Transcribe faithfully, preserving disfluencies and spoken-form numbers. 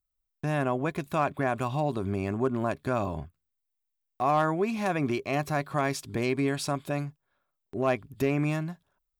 Then a wicked thought grabbed a hold of me and wouldn't let go. Are we having the Antichrist baby or something? Like Damien?